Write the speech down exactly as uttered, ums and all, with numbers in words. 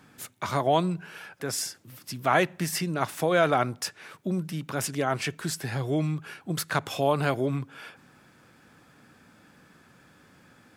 Acharon, das sie weit bis hin nach Feuerland, um die brasilianische Küste herum, ums Kap Horn herum